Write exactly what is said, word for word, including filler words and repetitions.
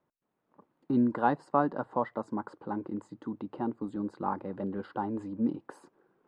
In Greifswald erforscht das Max-Planck-Institut die Kernfusionslage Wendelstein sieben X.